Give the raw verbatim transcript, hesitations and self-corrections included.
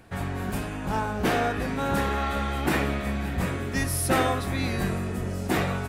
I love you, Mom. This song's for you.